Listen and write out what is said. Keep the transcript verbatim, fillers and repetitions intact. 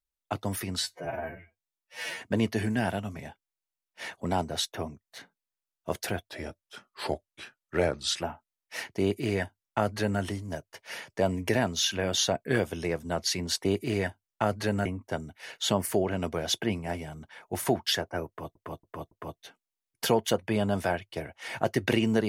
att de finns där, men inte hur nära de är. Hon andas tungt. Av trötthet, chock, rädsla. Det är adrenalinet, den gränslösa överlevnadsinst. Det är adrenalinen som får henne att börja springa igen och fortsätta uppåt, uppåt, uppåt, uppåt. Trots att benen värker, att det brinner